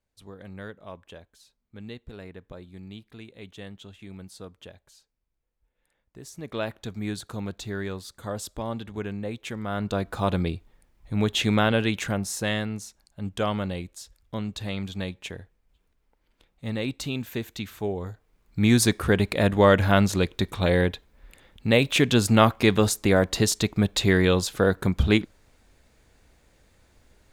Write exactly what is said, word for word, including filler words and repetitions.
were inert objects, manipulated by uniquely agential human subjects. This neglect of musical materials corresponded with a nature-man dichotomy in which humanity transcends and dominates untamed nature. In eighteen fifty-four, music critic Eduard Hanslick declared, "Nature does not give us the artistic materials for a complete